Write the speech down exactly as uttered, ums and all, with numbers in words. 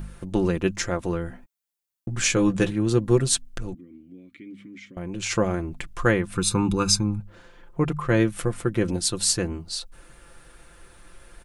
The belated traveler showed that he was a Buddhist pilgrim walking from shrine to shrine to pray for some blessing or to crave for forgiveness of sins.